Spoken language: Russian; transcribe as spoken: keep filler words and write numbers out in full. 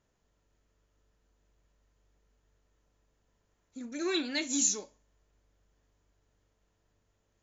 Люблю и ненавижу.